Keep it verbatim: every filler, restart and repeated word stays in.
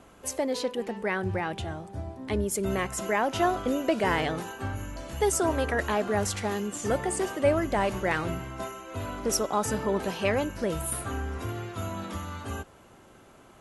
Let's finish it with a brown brow gel. I'm using MAC's Brow Gel in Beguile. This will make our eyebrow strands look as if they were dyed brown. This will also hold the hair in place.